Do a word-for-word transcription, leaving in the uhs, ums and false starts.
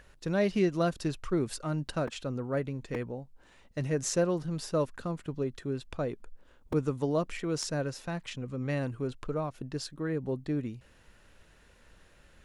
Tonight he had left his proofs untouched on the writing table, and had settled himself comfortably to his pipe, with the voluptuous satisfaction of a man who has put off a disagreeable duty.